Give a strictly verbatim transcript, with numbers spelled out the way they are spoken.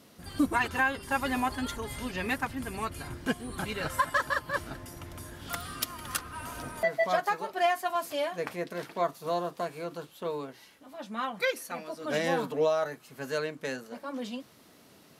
Vai, tra trava a moto antes que ele fuja. Mete à frente da moto. Vira-se. Já está com pressa você? Daqui a três quartos de hora está aqui outras pessoas. Não faz mal. Quem são as outras? Vêm ajudar e fazer a limpeza. Dá cá um beijinho.